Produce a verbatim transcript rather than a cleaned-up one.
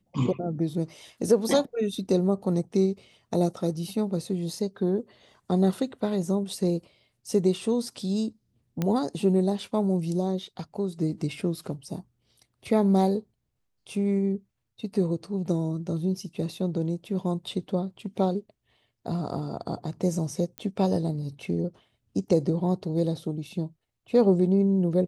qu'on a besoin. Et c'est pour ça que je suis tellement connectée à la tradition, parce que je sais que en Afrique, par exemple, c'est, c'est des choses qui, moi, je ne lâche pas mon village à cause de- des choses comme ça. Tu as mal, tu, tu te retrouves dans, dans une situation donnée, tu rentres chez toi, tu parles à, à- à- à tes ancêtres, tu parles à la nature, ils t'aideront à trouver la solution. Tu es revenu une nouvelle